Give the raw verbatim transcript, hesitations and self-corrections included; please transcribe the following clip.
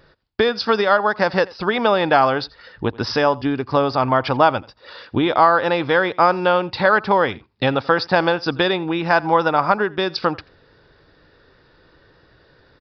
Bids for the artwork have hit three million dollars, with the sale due to close on March eleventh. We are in a very unknown territory. In the first ten minutes of bidding, we had more than one hundred bids from